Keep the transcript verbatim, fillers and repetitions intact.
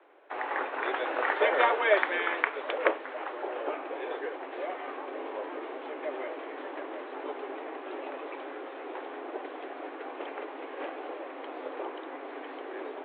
Check that wedge, man.